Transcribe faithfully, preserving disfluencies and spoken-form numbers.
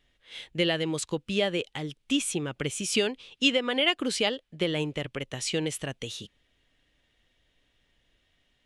de la demoscopía de altísima precisión y, de manera crucial, de la interpretación estratégica.